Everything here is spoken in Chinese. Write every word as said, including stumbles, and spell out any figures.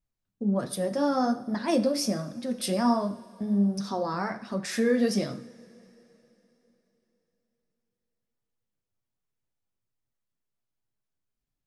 我觉得哪里都行，就只要嗯好玩儿、好吃就行。